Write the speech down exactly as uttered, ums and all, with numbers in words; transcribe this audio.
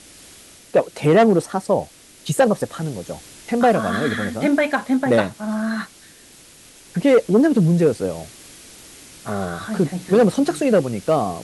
그러니까 대량으로 사서 비싼 값에 파는 거죠. 텐바이라고 아, 하나요, 일본에서? 텐바이가, 텐바이가. 네. 아. 그게 옛날부터 문제였어요. 어, 그, 왜냐면 선착순이다 보니까